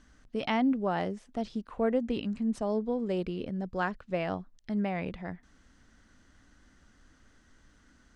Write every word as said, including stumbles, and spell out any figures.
The end was that he courted the inconsolable lady in the black veil and married her.